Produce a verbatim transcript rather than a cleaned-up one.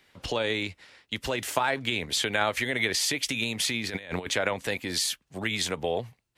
play. You played five games. So now if you're going to get a sixty-game season in, which I don't think is reasonable,